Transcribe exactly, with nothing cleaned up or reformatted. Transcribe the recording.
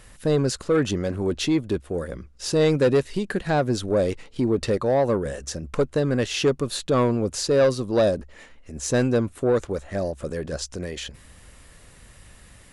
famous clergyman who achieved it for him, saying that if he could have his way, he would take all the Reds and put them in a ship of stone with sails of lead and send them forth with hell for their destination.